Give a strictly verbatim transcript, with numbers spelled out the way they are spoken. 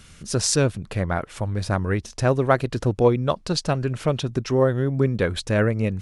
A servant came out from Miss Amory to tell the ragged little boy not to stand in front of the drawing-room window staring in.